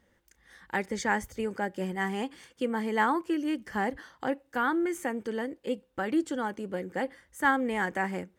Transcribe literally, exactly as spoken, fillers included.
अर्थशास्त्रियों का कहना है कि महिलाओं के लिए घर और काम में संतुलन एक बड़ी चुनौती बनकर सामने आता है।